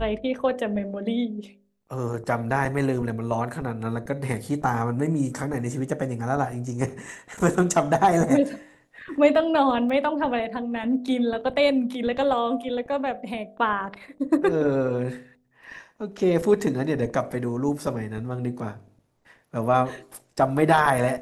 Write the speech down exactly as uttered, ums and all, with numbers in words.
อะไรที่โคตรจะเมมโมรี่เออจำได้ไม่ลืมเลยมันร้อนขนาดนั้นแล้วก็แหกขี้ตามันไม่มีครั้งไหนในชีวิตจะเป็นอย่างนั้นแล้วล่ะจริงๆมันต้องจำได้แหละไม่ต้องไม่ต้องนอนไม่ต้องทำอะไรทั้งนั้นกินแล้วก็เต้นกินแล้วก็ร้องกินแล้วก็แบบแหกปาก เออโอเคพูดถึงแล้วเนี่ยเดี๋ยวกลับไปดูรูปสมัยนั้นบ้างดีกว่าแบบว่าจำไม่ได้แล้ว